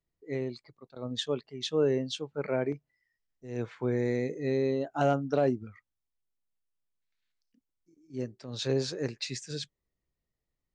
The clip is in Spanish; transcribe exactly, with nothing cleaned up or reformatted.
El que protagonizó, el que hizo de Enzo Ferrari, eh, fue eh, Adam Driver. Y entonces el chiste es